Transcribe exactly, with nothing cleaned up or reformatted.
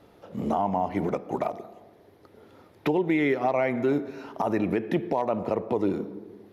நாம் ஆகிவிடக்கூடாது. தோல்வியை ஆராய்ந்து அதில் வெற்றி பாடம் கற்பது